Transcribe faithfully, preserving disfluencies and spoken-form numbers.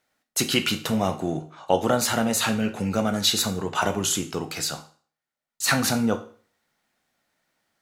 특히 비통하고 억울한 사람의 삶을 공감하는 시선으로 바라볼 수 있도록 해서 상상력